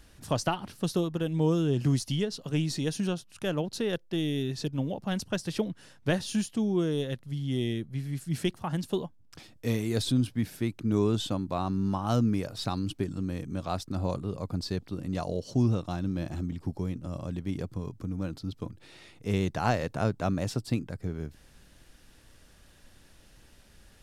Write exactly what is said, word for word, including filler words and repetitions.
fra start, forstået på den måde, Luis Diaz. Og Riese, jeg synes også, du skal have lov til at øh, sætte nogle ord på hans præstation. Hvad synes du, øh, at vi, øh, vi, vi fik fra hans fødder? Jeg synes, vi fik noget, som var meget mere sammenspillet med, med resten af holdet og konceptet, end jeg overhovedet havde regnet med, at han ville kunne gå ind og, og levere på, på nuværende tidspunkt. Der er, der, der er masser af ting, der kan